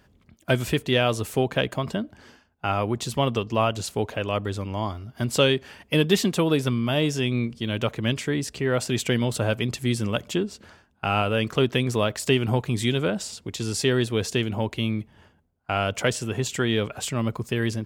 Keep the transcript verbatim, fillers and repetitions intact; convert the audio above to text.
over fifty hours of four K content, uh, which is one of the largest four K libraries online. And so in addition to all these amazing, you know, documentaries, CuriosityStream also have interviews and lectures. Uh, they include things like Stephen Hawking's Universe, which is a series where Stephen Hawking uh, traces the history of astronomical theories and